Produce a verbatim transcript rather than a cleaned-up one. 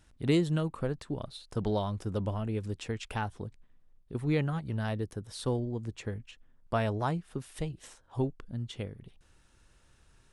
It is no credit to us to belong to the body of the Church Catholic if we are not united to the soul of the Church by a life of faith, hope, and charity.